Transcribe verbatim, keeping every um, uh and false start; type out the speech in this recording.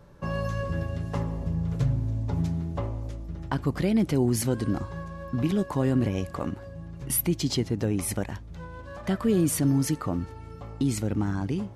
Ako krenete uzvodno, bilo kojom rekom, stići ćete do izvora. Tako je i sa muzikom. Izvor mali,